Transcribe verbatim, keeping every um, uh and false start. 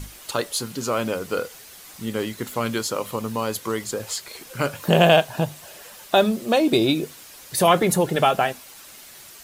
types of designer that, you know, you could find yourself on a Myers-Briggs-esque. um, maybe. So I've been talking about that